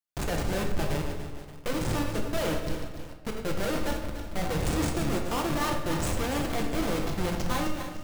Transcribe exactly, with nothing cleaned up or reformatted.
said nobody. Inside the plate, hit the road and the system would automatically scan and image the entire